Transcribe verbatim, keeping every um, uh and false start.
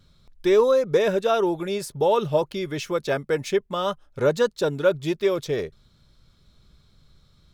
તેઓએ બે હજાર ઓગણીસ બોલ હોકી વિશ્વ ચેમ્પિયનશિપમાં રજત ચંદ્રક જીત્યો છે.